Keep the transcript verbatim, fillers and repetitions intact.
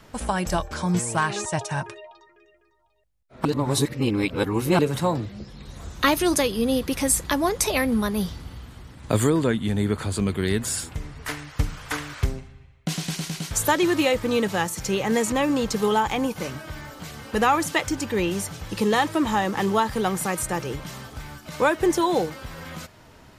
Shopify dot com slash setup. I've ruled out uni because I want to earn money. I've ruled out uni because of my grades. Study with the Open University and there's no need to rule out anything. With our respected degrees, you can learn from home and work alongside study. We're open to all.